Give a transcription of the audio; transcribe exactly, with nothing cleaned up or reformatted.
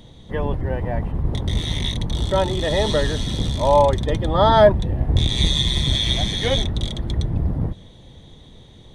Get a little drag action. He's trying to eat a hamburger. Oh, he's taking line. Yeah. That's a good one.